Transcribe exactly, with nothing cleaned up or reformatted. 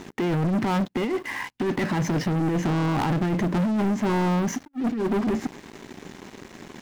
때 여름방학 때 이때 가서 좋은 데서 아르바이트도 하면서 수업도 배우고 그랬어요.